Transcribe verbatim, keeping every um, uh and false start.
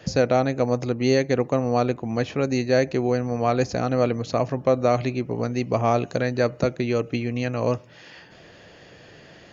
इसे हटाने का मतलब ये है कि रुकन ममालिक को मशवरा दिया जाए कि वो इन ममालिक से आने वाले मुसाफिरों पर दाखिले की पाबंदी बहाल करें जब तक यूरोपीय यूनियन और